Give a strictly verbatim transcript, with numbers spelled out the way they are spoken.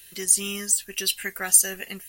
disease which is progressive and